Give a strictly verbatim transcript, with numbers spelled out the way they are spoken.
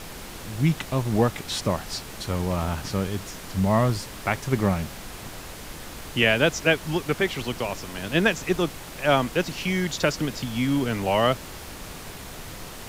week of work starts. So uh, so it's tomorrow's back to the grind. Yeah, that's that. Look, the pictures looked awesome, man, and that's it. Look, um, that's a huge testament to you and Laura.